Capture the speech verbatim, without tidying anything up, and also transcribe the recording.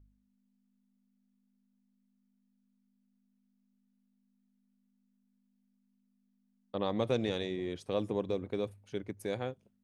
انا عامه يعني اشتغلت برضه قبل كده في شركه سياحه.